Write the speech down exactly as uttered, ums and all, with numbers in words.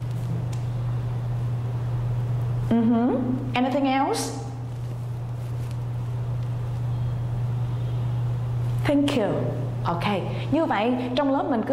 Mm-hmm. Anything else? Thank you. Ok, như vậy trong lớp mình cứ